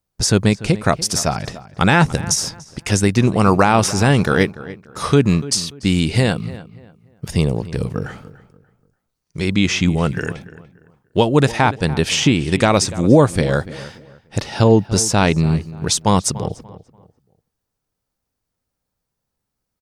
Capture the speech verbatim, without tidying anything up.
So it made Cecrops decide on Athens, because they didn't want to rouse his anger. It couldn't be him. Athena looked over. Maybe she wondered, what would have happened if she, the goddess of warfare, had held Poseidon responsible?